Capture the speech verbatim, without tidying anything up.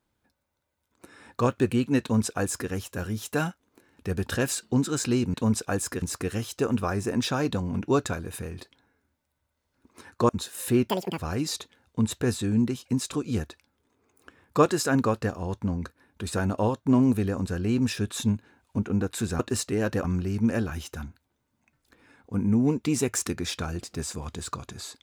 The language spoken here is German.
Gott begegnet uns als gerechter Richter, der betreffs unseres Lebens uns als gerechte und weise Entscheidungen und Urteile fällt. Gott uns väterlich unterweist, uns persönlich instruiert. Gott ist ein Gott der Ordnung. Durch seine Ordnung will er unser Leben schützen und unser Zusammenhalt ist der, der am Leben erleichtern. Und nun die sechste Gestalt des Wortes Gottes.